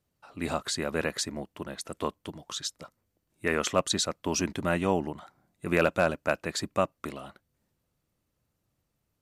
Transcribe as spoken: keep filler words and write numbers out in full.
lihaksi ja vereksi muuttuneista tottumuksista. Ja jos lapsi sattuu syntymään jouluna ja vielä päälle päätteeksi pappilaan,